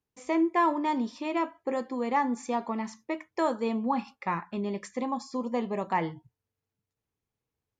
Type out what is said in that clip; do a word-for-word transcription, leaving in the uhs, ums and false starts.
Presenta una ligera protuberancia con aspecto de muesca en el extremo sur del brocal.